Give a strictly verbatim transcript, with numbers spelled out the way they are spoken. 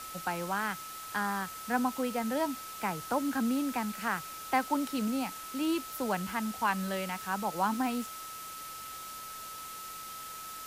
ไปว่าอ่าเรามาคุยกันเรื่องไก่ต้มขมิ้นกันค่ะแต่คุณขิมเนี่ยรีบสวนทันควันเลยนะคะบอกว่าไม่